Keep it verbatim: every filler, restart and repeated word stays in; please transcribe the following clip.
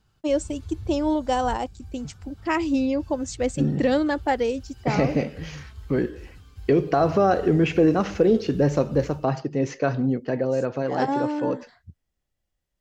Eu sei que tem um lugar lá que tem tipo um carrinho, como se estivesse entrando na parede e tal. Foi. Eu tava, eu me hospedei na frente dessa, dessa parte que tem esse carrinho, que a galera vai lá e tira Ah, foto.